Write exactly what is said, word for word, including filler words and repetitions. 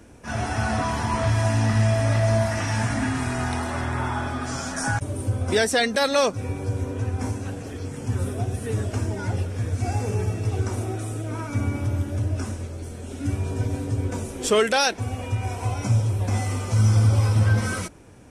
भैया सेंटर लो। शोल्डर